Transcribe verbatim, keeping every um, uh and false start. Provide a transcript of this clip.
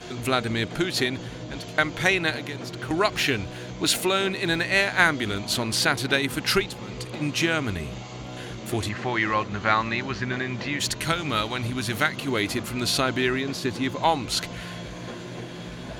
Vladimir Putin and campaigner against corruption, was flown in an air ambulance on Saturday for treatment in Germany. forty-four-year-old Navalny was in an induced coma when he was evacuated from the Siberian city of Omsk.